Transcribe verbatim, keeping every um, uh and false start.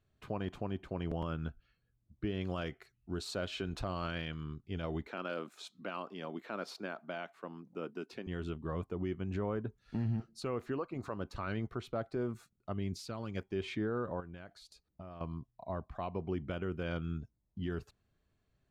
twenty twenty, twenty-one being like recession time, you know, we kind of bound, you know, we kind of snap back from the, the ten years of growth that we've enjoyed. Mm-hmm. So if you're looking from a timing perspective, I mean, selling it this year or next um, are probably better than year three.